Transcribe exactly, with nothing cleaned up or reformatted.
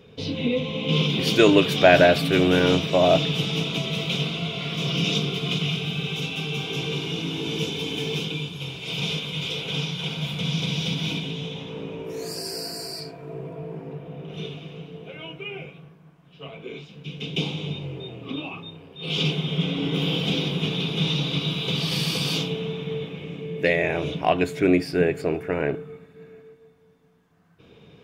He still looks badass too, man. Fuck. Try this. Come on. Damn, August twenty-sixth on Prime.